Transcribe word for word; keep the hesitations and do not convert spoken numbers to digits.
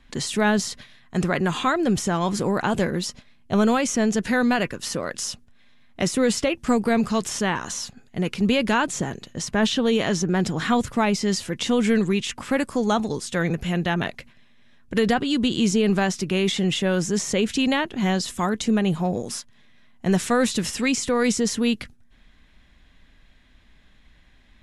distress, and threaten to harm themselves or others, Illinois sends a paramedic of sorts. It's through a state program called S A S, and it can be a godsend, especially as the mental health crisis for children reached critical levels during the pandemic. But a W B E Z investigation shows this safety net has far too many holes. And the first of three stories this week,